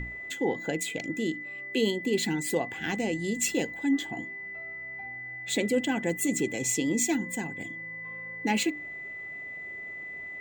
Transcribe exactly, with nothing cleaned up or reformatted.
处和全地，并地上所爬的一切昆虫。神就照着自己的形象造人，乃是